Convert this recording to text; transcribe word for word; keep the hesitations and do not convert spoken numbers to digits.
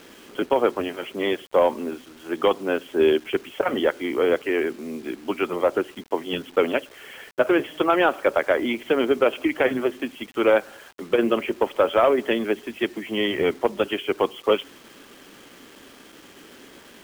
typowe, ponieważ nie jest to zgodne z przepisami, jakie, jakie budżet obywatelski powinien spełniać. Natomiast jest to namiastka taka i chcemy wybrać kilka inwestycji, które będą się powtarzały i te inwestycje później poddać jeszcze pod społeczność.